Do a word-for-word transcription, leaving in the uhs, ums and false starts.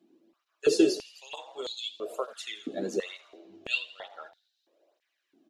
This is colloquially referred to as a bell ringer.